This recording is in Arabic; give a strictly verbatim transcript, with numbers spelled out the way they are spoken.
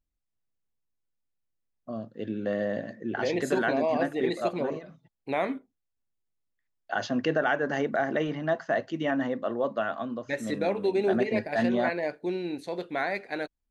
اه ال- ال- العين عشان كده السخنة، العدد اه هناك قصدي العين بيبقى السخنة قليل. وال... نعم. عشان كده العدد هيبقى قليل هناك، فأكيد يعني هيبقى الوضع أنظف بس من برضه من بيني الأماكن وبينك عشان التانية. يعني اكون صادق معاك، انا